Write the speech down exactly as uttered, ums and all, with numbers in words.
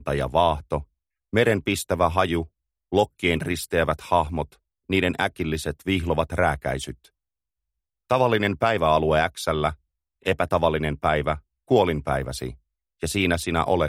kanta ja vaahto, meren pistävä haju, lokkien risteävät hahmot, niiden äkilliset vihlovat rääkäisyt. Tavallinen päiväalue X:llä, epätavallinen päivä, kuolinpäiväsi, ja siinä sinä olet,